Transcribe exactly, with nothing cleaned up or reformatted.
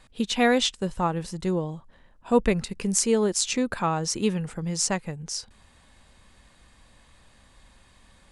He cherished the thought of the duel, hoping to conceal its true cause even from his seconds.